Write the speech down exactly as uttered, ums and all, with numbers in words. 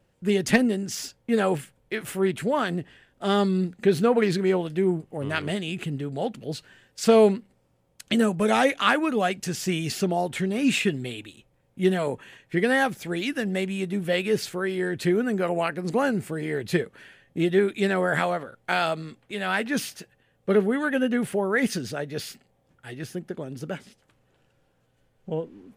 the attendance, you know, f- for each one, um, because nobody's going to be able to do, or mm. not many can do multiples. So, you know, but I, I would like to see some alternation maybe. You know, if you're going to have three, then maybe you do Vegas for a year or two and then go to Watkins Glen for a year or two. You do, you know, or however. Um, you know, I just, but if we were going to do four races, I just, I just think the Glen's the best. Well,